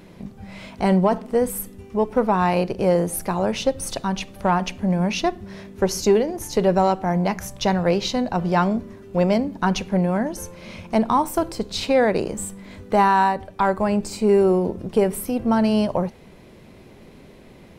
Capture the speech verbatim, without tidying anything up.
And what this will provide is scholarships to for entrepreneurship for students to develop our next generation of young women entrepreneurs, and also to charities that are going to give seed money or